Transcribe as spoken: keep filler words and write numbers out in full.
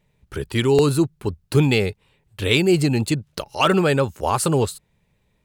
ప్రతిరోజూ పొద్దున్నే డ్రైనేజీ నుంచి దారుణమైన వాసన వస్తోంది.